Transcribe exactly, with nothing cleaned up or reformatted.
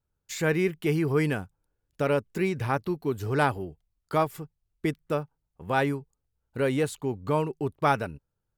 शरीर केही होइन तर त्रिधातुको झोला हो कफ, पित्त, वायु र यसको गौण उत्पादन।